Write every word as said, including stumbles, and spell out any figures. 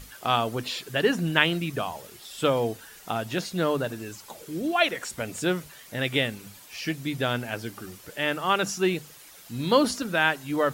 uh, which that is ninety dollars. So uh, just know that it is quite expensive, and again, should be done as a group. And honestly, most of that you are